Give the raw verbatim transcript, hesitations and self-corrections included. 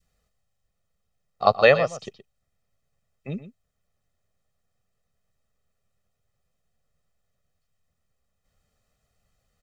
Atlayamaz ki. Hı?